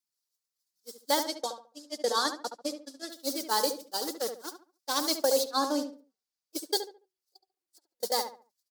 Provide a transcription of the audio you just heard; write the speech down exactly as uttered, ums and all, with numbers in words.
जिसलै मैं काउंसलिंग के दौरान अपने संघर्षों के बारे च गल करना तां मैं परेशान होई। इस तरह